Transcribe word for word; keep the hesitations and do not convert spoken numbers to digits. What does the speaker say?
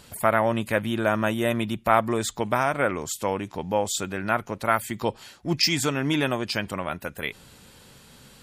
Faraonica villa a Miami di Pablo Escobar, lo storico boss del narcotraffico ucciso nel millenovecentonovantatré.